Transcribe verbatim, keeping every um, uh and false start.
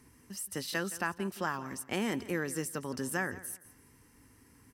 to show-stopping flowers and irresistible desserts.